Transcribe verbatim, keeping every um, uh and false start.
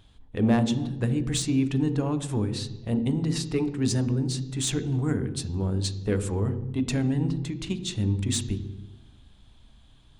imagined that he perceived in the dog's voice an indistinct resemblance to certain words, and was, therefore, determined to teach him to speak.